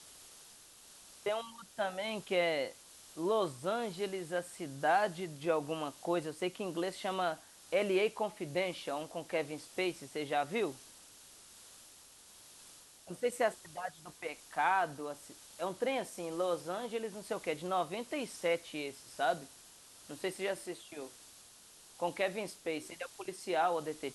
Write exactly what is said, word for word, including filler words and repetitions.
Tem um outro também que é Los Angeles, a cidade de alguma coisa. Eu sei que em inglês chama L A Confidential, um com Kevin Spacey, você já viu? Não sei se é a cidade do pecado. a ci- É um trem assim, Los Angeles, não sei o que, é de noventa e sete esse, sabe? Não sei se você já assistiu. Com Kevin Spacey, ele é policial ou detetive.